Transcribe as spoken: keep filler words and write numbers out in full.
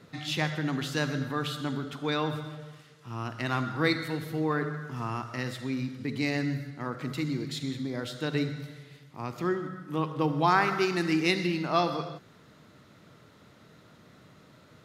chapter number seven, verse number twelve. Uh, and I'm grateful for it uh, as we begin, or continue, excuse me, our study uh, through the, the winding and the ending of